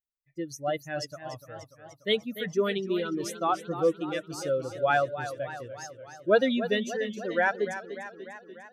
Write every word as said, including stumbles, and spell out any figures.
Life has to offer. Thank you for joining me on this thought-provoking episode of Wild Perspectives. Whether you venture into the rapids